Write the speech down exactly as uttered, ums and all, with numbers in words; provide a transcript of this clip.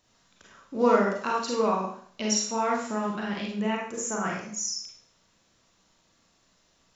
War, after all, is far from an exact science.